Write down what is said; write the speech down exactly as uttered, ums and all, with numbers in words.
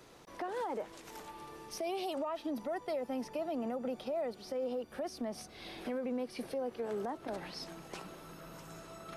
God, say you hate Washington's birthday or Thanksgiving and nobody cares, but say you hate Christmas and everybody makes you feel like you're a leper or something.